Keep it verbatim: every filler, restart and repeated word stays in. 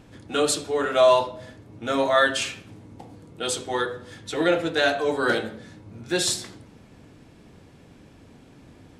No support at all, no arch, no support. So we're going to put that over in this